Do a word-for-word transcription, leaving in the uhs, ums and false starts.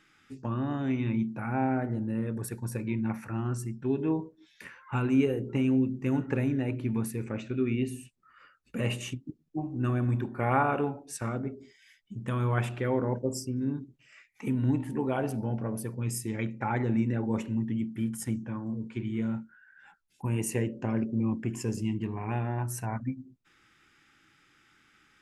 Espanha, Itália, né? Você consegue ir na França e tudo. Ali é- tem um, tem um trem, né, que você faz tudo isso pertinho, não é muito caro, sabe? Então eu acho que a Europa, sim, tem muitos lugares bons para você conhecer. A Itália ali, né? Eu gosto muito de pizza, então eu queria conhecer a Itália, comer uma pizzazinha de lá, sabe?